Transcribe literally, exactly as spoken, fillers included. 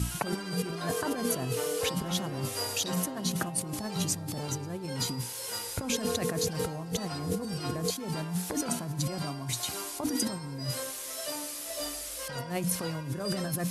Firma A B C. Przepraszamy, wszyscy nasi konsultanci są teraz zajęci. Proszę czekać na połączenie lub wybrać jeden, by zostawić wiadomość. Oddzwonimy. Znajdź swoją drogę na zakupy.